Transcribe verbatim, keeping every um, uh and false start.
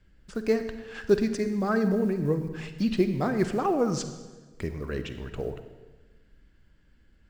"Forget that it's in my morning room, eating my flowers," came the raging retort.